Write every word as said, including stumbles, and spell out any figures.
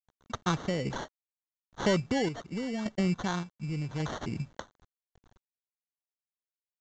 abeg, for those wey wan enter university,